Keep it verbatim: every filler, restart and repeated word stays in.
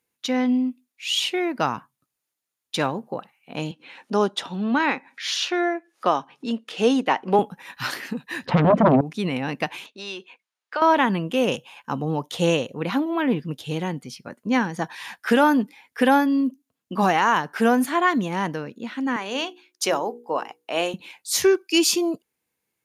真是个酒鬼. 너 정말 是个 이 개이다. 뭐 전라도 욕이네요. 그러니까 이 거라는 게 아 뭐뭐 개 우리 한국말로 읽으면 개라는 뜻이거든요. 그래서 그런 그런 거야. 그런 사람이야. 너 이 하나의 酒鬼 술귀신